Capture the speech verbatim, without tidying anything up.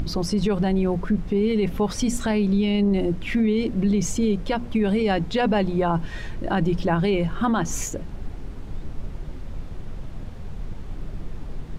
En Cisjordanie occupée, les forces israéliennes tuées, blessées et capturées à Jabalia, a déclaré Hamas.